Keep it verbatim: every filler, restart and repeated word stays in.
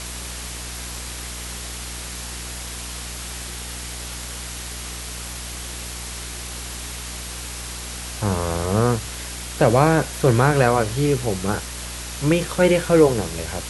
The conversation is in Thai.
อ๋อแต่ว่าส่วนมากแล้วอ่ะพี่ผมอ่ะไม่ค่อยได้เข้าโรงหนังเลยครับ